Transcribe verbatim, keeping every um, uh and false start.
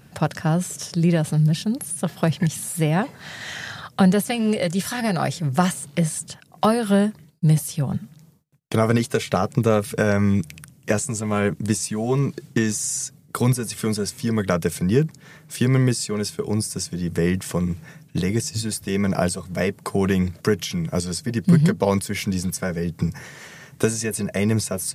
Podcast Leaders and Missions. Da freue ich mich sehr. Und deswegen die Frage an euch, was ist eure Mission? Genau, wenn ich da starten darf. Ähm, erstens einmal, Vision ist grundsätzlich für uns als Firma klar definiert. Firmenmission ist für uns, dass wir die Welt von Legacy-Systemen als auch Vibe-Coding bridgen. Also dass wir die Brücke mhm. bauen zwischen diesen zwei Welten. Das ist jetzt in einem Satz